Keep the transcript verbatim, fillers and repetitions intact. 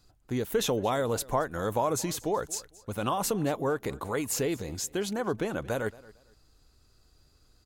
the official wireless partner of Odyssey Sports. With an awesome network and great savings, there's never been a better